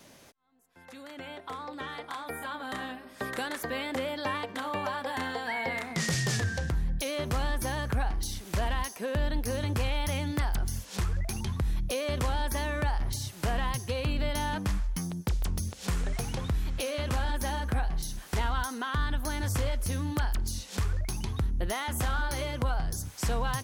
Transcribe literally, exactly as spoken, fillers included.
Doing it all night, all summer. Gonna spend it like no other. It was a crush, but I couldn't, couldn't get enough. It was a rush, but I gave it up. It was a crush, now I mind if when I said too much. But that's all it was, so I